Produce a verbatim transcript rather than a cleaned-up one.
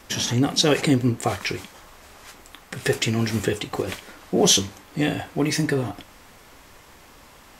Interesting, that's how it came from factory. For fifteen hundred and fifty quid. Awesome, yeah, what do you think of that?